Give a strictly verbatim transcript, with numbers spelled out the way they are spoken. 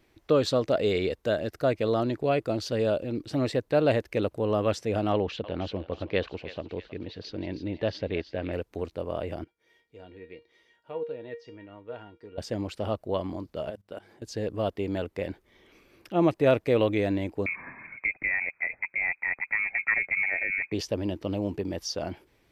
toisaalta ei, että, että kaikella on niin kuin aikansa ja sanoisin, että tällä hetkellä, kun ollaan vasta ihan alussa tämän asuinpaikan keskusosan tutkimisessa, niin, niin tässä riittää meille purtavaa ihan, ihan hyvin. Hautojen etsiminen on vähän kyllä semmoista hakuammuntaa, että, että se vaatii melkein ammattiarkeologien niin kuin pistäminen tuonne umpimetsään.